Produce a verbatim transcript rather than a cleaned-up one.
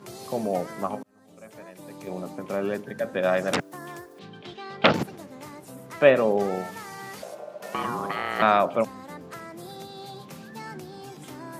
como más o menos un referente que una central eléctrica te da energía. Pero, ah, pero